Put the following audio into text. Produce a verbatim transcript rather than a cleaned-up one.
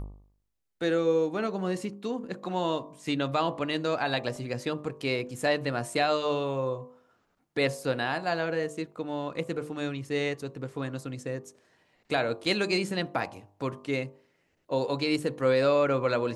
Pero bueno, como decís tú, es como si nos vamos poniendo a la clasificación porque quizás es demasiado personal a la hora de decir como este perfume es unisex o este perfume no es unisex. Claro, ¿qué es lo que dice el empaque? Porque, o, o qué dice el proveedor o por la publicidad